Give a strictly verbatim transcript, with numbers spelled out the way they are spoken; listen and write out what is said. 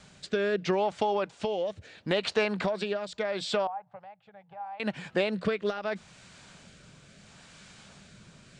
Third, draw forward fourth. Next then Kosciuszko's side from Action Again. Then Quick Lover.